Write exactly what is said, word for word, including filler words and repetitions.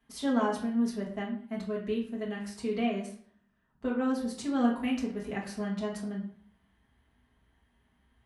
Mister Lasburn was with them, and would be for the next two days, but Rose was too well acquainted with the excellent gentleman.